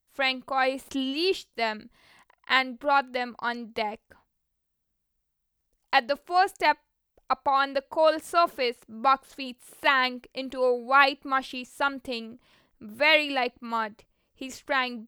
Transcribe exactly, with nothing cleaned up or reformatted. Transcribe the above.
Francois leashed them and brought them on deck. At the first step upon the cold surface, Buck's feet sank into a white mushy something very like mud. He sprang